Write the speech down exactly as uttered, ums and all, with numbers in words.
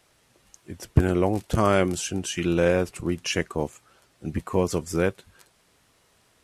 It's been a long time since she last read Chekhov, and because of that